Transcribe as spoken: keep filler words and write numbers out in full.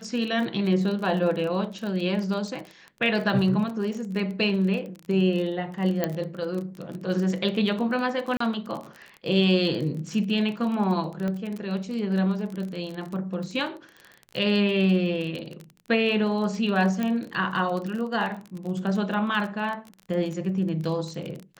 oscilan en esos valores, ocho, diez, doce, pero también, Ujú. como tú dices, depende de la calidad del producto. Entonces, el que yo compro más económico, eh, sí tiene como, creo que entre ocho y diez gramos de proteína por porción. Eh, pero si vas en- a, a otro lugar, buscas otra marca, te dice que tiene doce.